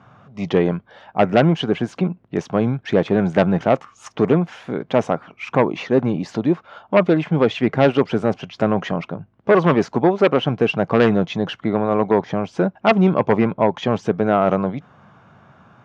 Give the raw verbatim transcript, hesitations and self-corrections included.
D J-em, a dla mnie przede wszystkim jest moim przyjacielem z dawnych lat, z którym w czasach szkoły średniej i studiów omawialiśmy właściwie każdą przez nas przeczytaną książkę. Po rozmowie z Kubą zapraszam też na kolejny odcinek Szybkiego Monologu o książce, a w nim opowiem o książce Bena Aronovicza